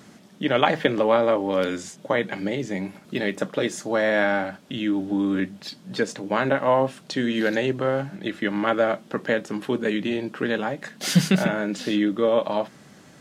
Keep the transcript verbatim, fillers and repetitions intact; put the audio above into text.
You know, life in Luela was quite amazing. You know, it's a place where you would just wander off to your neighbor if your mother prepared some food that you didn't really like. And so you go off